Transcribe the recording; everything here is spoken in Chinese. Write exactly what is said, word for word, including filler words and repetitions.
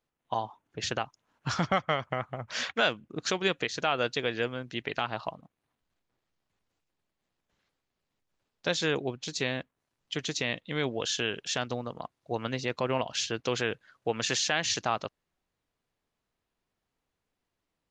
哦，北师大，那说不定北师大的这个人文比北大还好呢。但是我们之前，就之前，因为我是山东的嘛，我们那些高中老师都是，我们是山师大的，